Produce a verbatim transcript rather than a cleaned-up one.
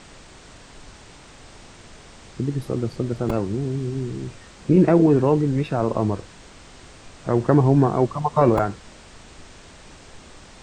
اديك السؤال ده، السؤال ده سهل أوي. مين أول راجل مشي على القمر؟ أو كما هم أو كما قالوا يعني.